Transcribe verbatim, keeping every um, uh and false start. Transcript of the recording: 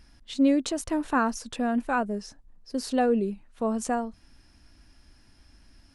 She knew just how fast to turn for others, so slowly for herself.